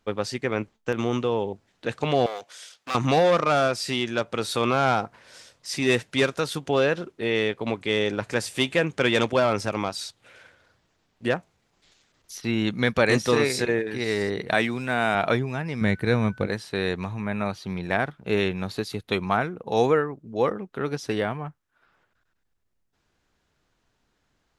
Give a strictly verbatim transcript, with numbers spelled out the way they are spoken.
Pues básicamente el mundo es como mazmorras, si la persona, si despierta su poder, eh, como que las clasifican, pero ya no puede avanzar más. ¿Ya? Sí, me parece Entonces, que hay una, hay un anime, creo, me parece más o menos similar. Eh, no sé si estoy mal. Overworld, creo que se llama.